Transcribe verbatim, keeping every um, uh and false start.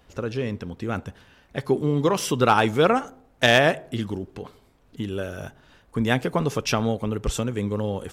Traente, motivante. Ecco, un grosso driver è il gruppo. Il, quindi anche quando facciamo, quando le persone vengono e